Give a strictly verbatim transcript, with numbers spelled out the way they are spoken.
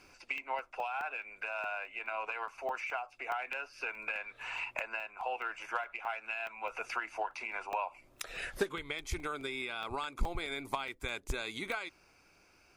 to beat North Platte, and uh, you know they were four shots behind us, and then and then Holdridge is right behind them with a three fourteen as well. I think we mentioned during the uh, Ron Coleman invite that uh, you guys